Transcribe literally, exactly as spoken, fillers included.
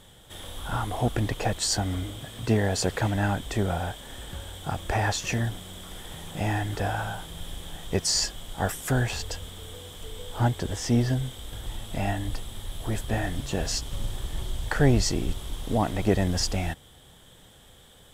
I'm hoping to catch some deer as they're coming out to a, a pasture, and uh, it's our first hunt of the season, and we've been just crazy wanting to get in the stand.